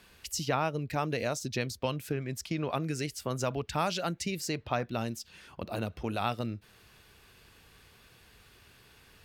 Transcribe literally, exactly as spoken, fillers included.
sechzig Jahren kam der erste James-Bond-Film ins Kino angesichts von Sabotage an Tiefsee-Pipelines und einer polaren